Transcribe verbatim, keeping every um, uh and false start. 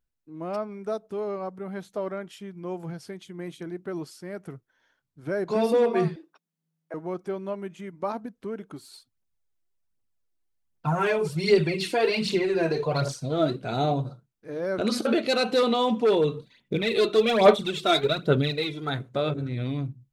Mano, ainda tô. Eu abri um restaurante novo recentemente ali pelo centro. Velho, Qual o pensa numa. nome? Eu botei o nome de Barbitúricos. Ah, eu vi, é bem diferente ele, né? Decoração e tal. É, eu Eu não quis. sabia que era teu, não, pô. Eu, nem, eu tomei um áudio do Instagram também, nem vi mais porra nenhuma.